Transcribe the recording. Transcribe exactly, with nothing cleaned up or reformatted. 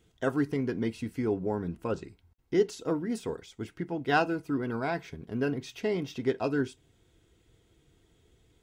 everything that makes you feel warm and fuzzy. It's a resource which people gather through interaction and then exchange to get others